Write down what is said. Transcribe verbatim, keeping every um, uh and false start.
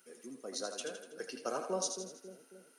i un paisatge equiparables